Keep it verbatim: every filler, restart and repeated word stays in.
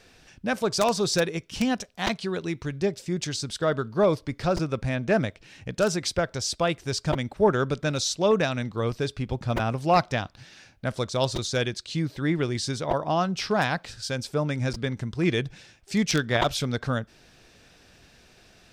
Netflix also said it can't accurately predict future subscriber growth because of the pandemic. It does expect a spike this coming quarter, but then a slowdown in growth as people come out of lockdown. Netflix also said its Q three releases are on track since filming has been completed. Future gaps from the current